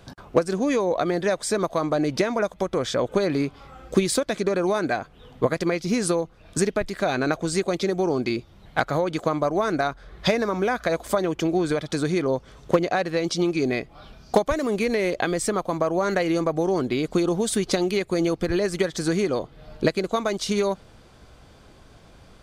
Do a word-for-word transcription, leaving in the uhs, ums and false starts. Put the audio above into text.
Waziri huyo ameendelea kusema kwamba ni jambo la kupotosha ukweli kuisota kidole Rwanda wakati maiti hizo zilipatikana na kuzikwa nchini Burundi. Akahoji kwamba Rwanda haina mamlaka ya kufanya uchunguzi wa tatizo hilo kwenye ardhi ya nchi nyingine. Kwa upande mwingine amesema kwamba Rwanda iliomba Burundi kuiruhusu ichangie kwenye upelelezi juu ya tatizo hilo, lakini kwamba nchi hiyo